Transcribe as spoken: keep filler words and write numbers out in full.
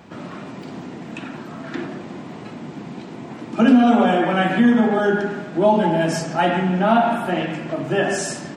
Put another way, when I hear the word wilderness, I do not think of this.